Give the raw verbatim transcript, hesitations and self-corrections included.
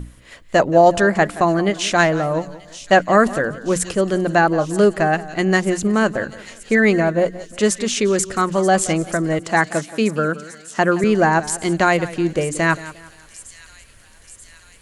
that Walter had fallen at Shiloh, that Arthur was killed in the Battle of Leucah, and that his mother, hearing of it, just as she was convalescing from an attack of fever, had a relapse and died a few days after.